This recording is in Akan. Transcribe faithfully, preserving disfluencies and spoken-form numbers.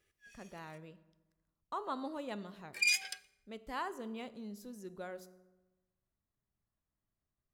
Kagare. Oma mo ho yamahar. Metazo nya insu ziguar